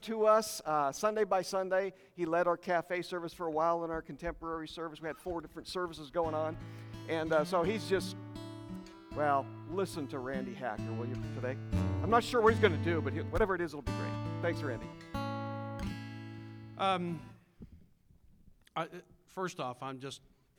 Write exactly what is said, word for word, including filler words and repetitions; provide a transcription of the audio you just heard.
to us uh, Sunday by Sunday. He led our cafe service for a while in our contemporary service. We had four different services going on. And uh, so he's just, well, listen to Randy Hacker, will you, today? I'm not sure what he's going to do, but he, whatever it is, it'll be great. Thanks, Randy. Um, I, first off, I'm just